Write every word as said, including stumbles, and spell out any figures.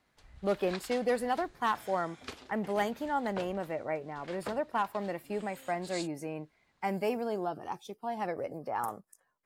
look into. There's another platform. I'm blanking on the name of it right now, but there's another platform that a few of my friends are using, and they really love it. Actually, probably have it written down.